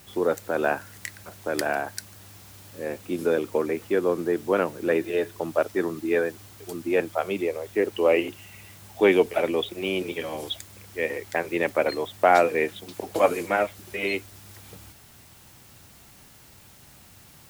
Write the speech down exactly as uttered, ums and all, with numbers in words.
sur hasta la hasta la eh, quinta del colegio, donde, bueno, la idea es compartir un día de, un día en familia, ¿no es cierto? Hay juego para los niños, eh, cantina para los padres, un poco además de